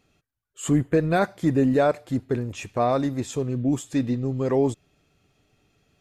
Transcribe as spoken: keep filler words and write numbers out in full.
Sui pennacchi degli archi principali vi sono i busti di numerosi